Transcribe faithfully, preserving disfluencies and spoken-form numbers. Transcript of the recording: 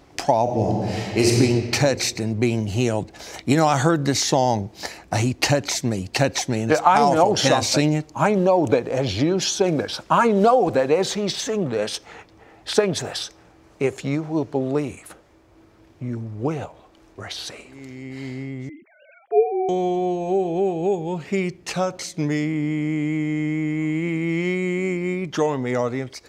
problem is being touched and being healed. You know, I heard this song, uh, He Touched Me, Touched Me, and it's I powerful. Know Can I sing it? I know that as you sing this, I know that as he sing this, sings this, if you will believe, you will receive. Oh, He touched me. Join me, audience.